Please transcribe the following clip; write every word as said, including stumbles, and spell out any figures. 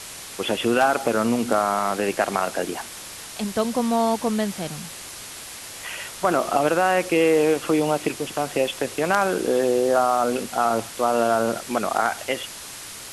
Pois axudar, pero nunca dedicarme á alcaldía. Entón, como convenceron? Bueno, a verdade é que foi unha circunstancia excepcional. eh, a, a actual, bueno, a, es,